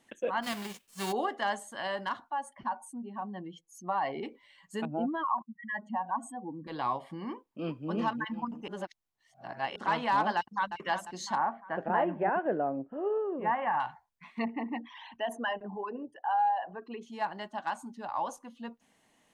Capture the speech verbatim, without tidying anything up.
Es war nämlich so, dass äh, Nachbarskatzen, die haben nämlich zwei, sind Aha. immer auf meiner Terrasse rumgelaufen mhm. und haben meinen Hund gesagt, drei Aha. Jahre lang haben die das geschafft. Dass drei Jahre lang? Oh. Ja, ja. Dass mein Hund äh, wirklich hier an der Terrassentür ausgeflippt